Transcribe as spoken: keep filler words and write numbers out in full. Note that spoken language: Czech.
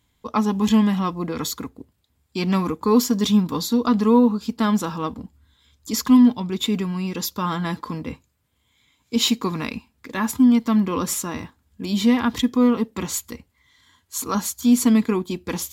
a zabořil mi hlavu do rozkroku. Jednou rukou se držím vozu a druhou ho chytám za hlavu. Tisknu mu obličej do mojí rozpálené kundy. Je šikovnej, krásně mě tam dole saje. Líže a připojil i prsty. Slastí se mi kroutí prsty